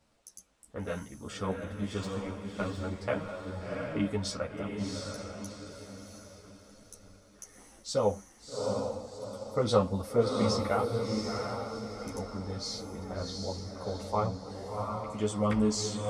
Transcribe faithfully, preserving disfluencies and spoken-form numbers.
and then it will show the visuals for you two thousand ten. You can select those. So, for example, the first basic app, if you open this, it has one code file. If you just run this